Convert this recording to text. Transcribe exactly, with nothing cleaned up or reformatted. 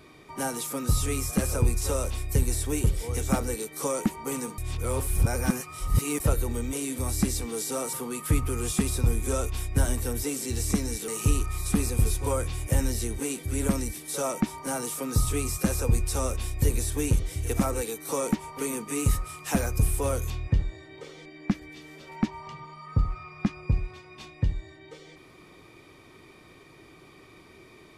Knowledge from the streets, that's how we talk. Think it's sweet, hip hop like a cork. Bring them girl, I got it. If you fucking with me, you gon' see some results. When we creep through the streets of New York, nothing comes easy, the scene is the heat. Squeezing for sport, energy weak, we don't need to talk. Knowledge from the streets, that's how we talk. Think it's sweet, hip hop like a cork. Bringing beef, I got the fork.